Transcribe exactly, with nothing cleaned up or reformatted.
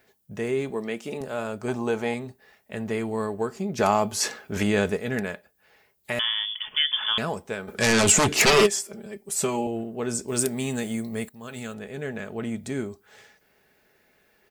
They were making a good living and they were working jobs via the internet. And I out with them, and I was really curious. I mean, like, so what does what does it mean that you make money on the internet? What do you do?